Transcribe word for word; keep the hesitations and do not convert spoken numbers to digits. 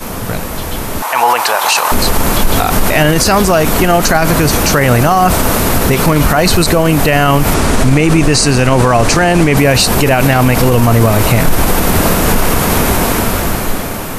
Right. And we'll link to that in the show notes. Uh, and it sounds like, you know, traffic is trailing off. Bitcoin price was going down. Maybe this is an overall trend. Maybe I should get out now and make a little money while I can.